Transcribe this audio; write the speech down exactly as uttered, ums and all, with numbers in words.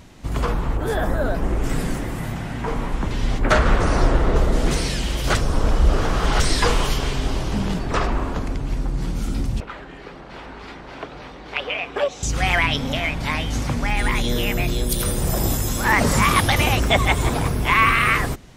I swear I hear it. I swear I hear it. What's happening?